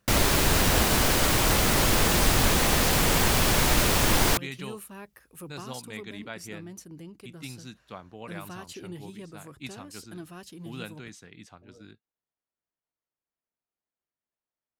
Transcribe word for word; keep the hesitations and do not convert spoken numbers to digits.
heel vaak verbaasd over ben, is dat mensen denken dat ze een vaatje energie hebben voor thuis en een vaatje energie voor